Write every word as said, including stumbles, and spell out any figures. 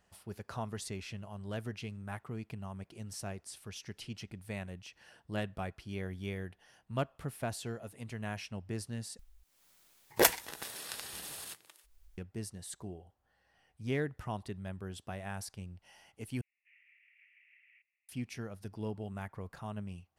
with a conversation on leveraging macroeconomic insights for strategic advantage, led by Pierre Yaird, M U T Professor of International Business at a business school. Yaird prompted members by asking, if you have the future of the global macroeconomy,